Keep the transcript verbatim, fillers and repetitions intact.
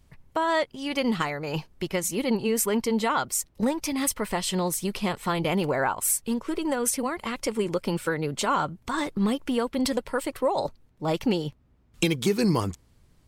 But you didn't hire me because you didn't use LinkedIn Jobs. LinkedIn has professionals you can't find anywhere else, including those who aren't actively looking for a new job, but might be open to the perfect role, like me. In a given month,